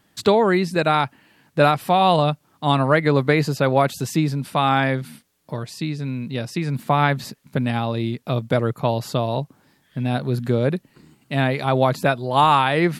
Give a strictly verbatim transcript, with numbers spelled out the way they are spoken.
stories that I that I follow on a regular basis. I watch the season five or season yeah season five finale of Better Call Saul, and that was good. And I, I watched that live